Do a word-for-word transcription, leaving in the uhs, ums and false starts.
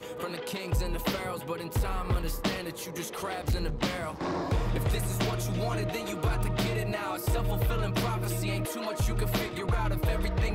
from the kings and the pharaohs, but in time understand that you just crabs in a barrel. If this is what you wanted, then you bout to get it now. A self-fulfilling prophecy, ain't too much you can figure out. If everything